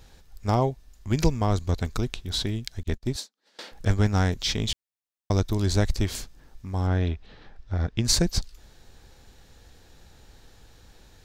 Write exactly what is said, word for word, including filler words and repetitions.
Now, middle mouse button click, you see, I get this. And when I change color tool is active, my uh, inset